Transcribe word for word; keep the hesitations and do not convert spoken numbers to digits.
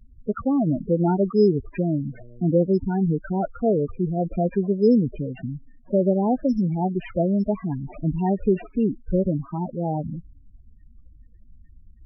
The climate did not agree with James, and every time he caught cold he had touches of rheumatism, so that often he had to stay in the house and have his feet put in hot water.